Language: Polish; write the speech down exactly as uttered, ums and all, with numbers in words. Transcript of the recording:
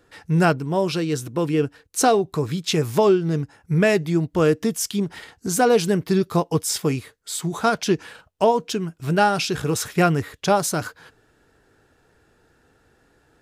Nadmorze jest bowiem całkowicie wolnym medium poetyckim, zależnym tylko od swoich słuchaczy, o czym w naszych rozchwianych czasach